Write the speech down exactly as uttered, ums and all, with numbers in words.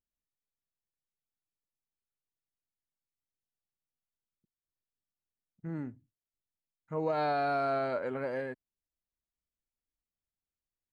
امم هو الغ...